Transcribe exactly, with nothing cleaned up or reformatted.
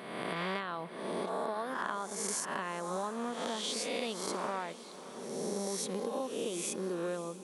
Now, fall out of the sky one more precious thing to art, the most beautiful face in the world.